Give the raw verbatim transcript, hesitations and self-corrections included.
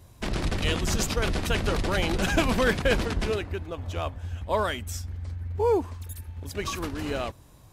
And let's just try to protect our brain. we're, we're doing a good enough job. Alright. Woo! Let's make sure we uh,